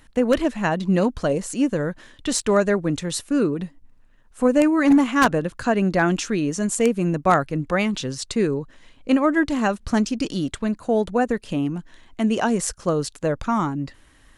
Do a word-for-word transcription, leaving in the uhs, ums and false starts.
They would have had no place, either, to store their winter's food, for they were in the habit of cutting down trees and saving the bark and branches, too, in order to have plenty to eat when cold weather came and the ice closed their pond.